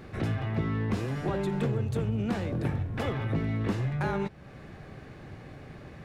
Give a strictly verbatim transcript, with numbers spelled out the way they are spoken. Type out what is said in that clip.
What you doing tonight?